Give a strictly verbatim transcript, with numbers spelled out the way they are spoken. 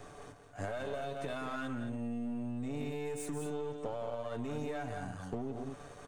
هلك عني سلطانيه خذ